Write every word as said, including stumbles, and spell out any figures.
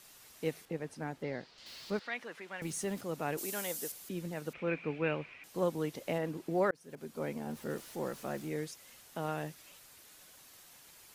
if if it's not there. But frankly, if we want to be cynical about it, we don't have the, even have the political will globally to end wars that have been going on for four or five years. Uh,